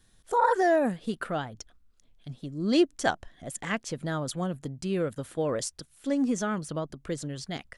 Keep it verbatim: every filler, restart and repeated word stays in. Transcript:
"Father!" he cried, and he leaped up, as active now as one of the deer of the forest, to fling his arms about the prisoner's neck.